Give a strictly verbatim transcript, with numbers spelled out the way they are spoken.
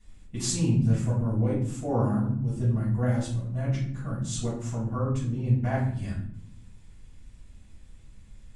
It seemed that from her white forearm within my grasp a magic current swept from her to me and back again.